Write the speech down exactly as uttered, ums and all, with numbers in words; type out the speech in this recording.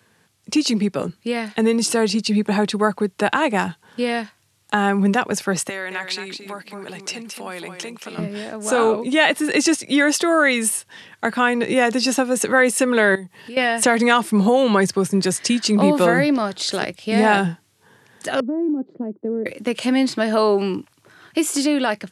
teaching people. Yeah. And then you started teaching people how to work with the aga. Yeah. Um, when that was first there, and actually, actually working, working with like tin foil and cling film. Yeah, yeah, wow. So yeah, it's it's just your stories are kind of yeah they just have a very similar. Yeah. Starting off from home, I suppose, and just teaching people. Oh, very much like yeah. Yeah. Oh, very much like they were. They came into my home. I used to do like a